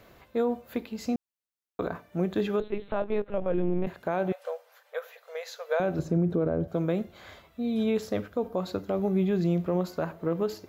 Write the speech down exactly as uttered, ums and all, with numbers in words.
eu fiquei sem jogar. Muitos de vocês sabem, eu trabalho no mercado, então eu fico meio sugado, sem muito horário também. E sempre que eu posso eu trago um videozinho para mostrar para vocês.